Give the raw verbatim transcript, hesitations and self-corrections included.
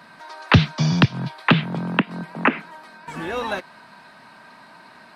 Feel like